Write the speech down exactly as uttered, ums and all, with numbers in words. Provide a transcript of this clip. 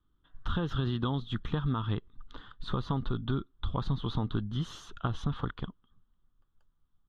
treize résidence du Clermarais, soixante-deux, trois cent soixante-dix à Saint-Folquin